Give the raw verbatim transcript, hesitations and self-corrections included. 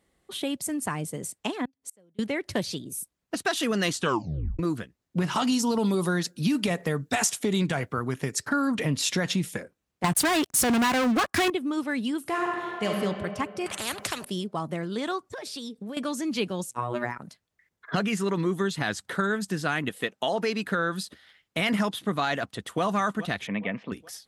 shapes and sizes, and so do their tushies. Especially when they start moving. With Huggies Little Movers, you get their best-fitting diaper with its curved and stretchy fit. That's right. So no matter what kind of mover you've got, they'll feel protected and comfy while their little tushy wiggles and jiggles all around. Huggies Little Movers has curves designed to fit all baby curves and helps provide up to twelve hour protection against leaks.